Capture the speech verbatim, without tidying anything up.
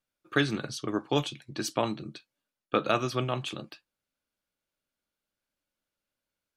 Some prisoners were reportedly despondent, but others were nonchalant.